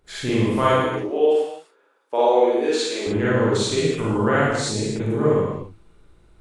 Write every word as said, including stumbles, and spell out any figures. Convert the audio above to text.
Scheme fight with the wolf. Following this came a narrow escape from a rat snake in the road.